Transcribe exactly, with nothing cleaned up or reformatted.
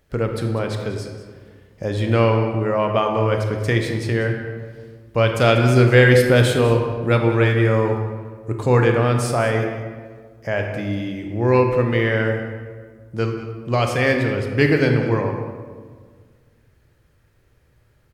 put up too much because, as you know, we're all about low expectations here. But uh, this is a very special Rebel Radio recorded on site at the world premiere, the Los Angeles, bigger than the world.